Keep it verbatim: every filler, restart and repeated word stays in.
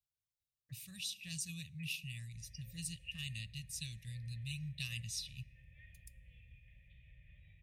The first Jesuit missionaries to visit China did so during the Ming Dynasty.